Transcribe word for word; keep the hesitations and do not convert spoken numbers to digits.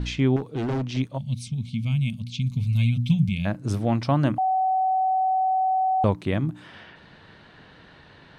Sił ludzi o odsłuchiwanie odcinków na YouTubie z włączonym okiem.